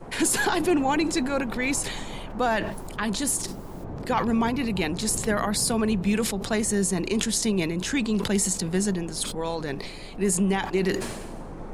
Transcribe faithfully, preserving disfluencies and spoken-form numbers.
Because I've been wanting to go to Greece, but I just got reminded again, just there are so many beautiful places and interesting and intriguing places to visit in this world, and it is now, it is,